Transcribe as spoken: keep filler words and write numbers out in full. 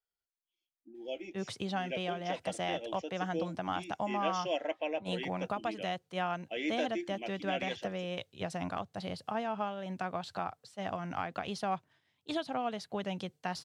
Yksi isoimpia oli ehkä se, että oppi vähän tuntemaan sitä omaa niin kuin kapasiteettiaan tehdä tiettyjä työtehtäviä ja sen kautta siis ajanhallinta, koska se on aika iso, isossa roolissa kuitenkin tässä